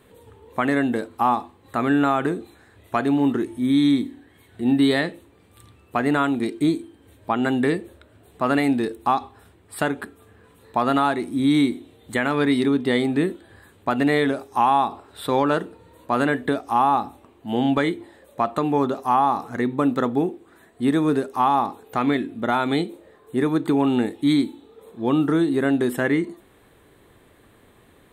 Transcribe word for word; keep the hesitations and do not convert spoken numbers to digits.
பன்னிரெண்டு ஆ தமிழ்நாடு, பதிமூன்று இ இந்திய, பதினான்கு இ பன்னெண்டு, பதினைந்து அ சர்க், பதினாறு இ ஜனவரி இருபத்தி ஐந்து, பதினேழு ஆ சோழர், பதினெட்டு ஆ மும்பை, பத்தொம்போது ஆ ரிப்பன் பிரபு, இருபது ஆ தமிழ் பிராமி, இருபத்தி ஒன்று இ ஒன்று இரண்டு சரி,